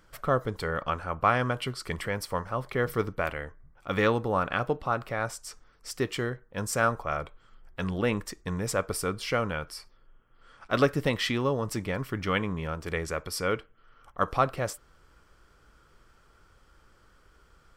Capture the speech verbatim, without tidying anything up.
Carpenter on how biometrics can transform healthcare for the better. Available on Apple Podcasts, Stitcher, and SoundCloud, and linked in this episode's show notes. I'd like to thank Sheila once again for joining me on today's episode. Our podcast